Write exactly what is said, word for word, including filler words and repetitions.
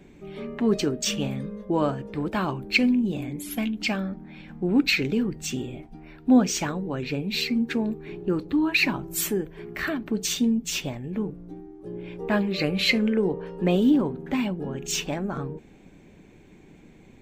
不久前，我读到箴言三章五至六节，默想我人生中有多少次看不清前路。当人生路没有带我前往